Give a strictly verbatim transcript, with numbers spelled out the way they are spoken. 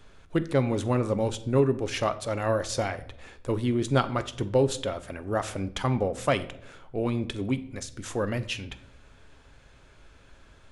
Whitcomb was one of the most notable shots on our side, though he was not much to boast of in a rough and tumble fight, owing to the weakness before mentioned.